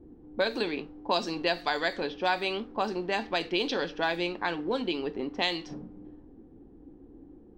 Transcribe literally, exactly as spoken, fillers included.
burglary, causing death by reckless driving, causing death by dangerous driving, and wounding with intent.